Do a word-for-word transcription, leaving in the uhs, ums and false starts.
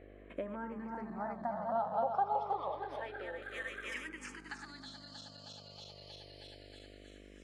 えー、周りの人に言われたのが他の人の採点自分で作ったのに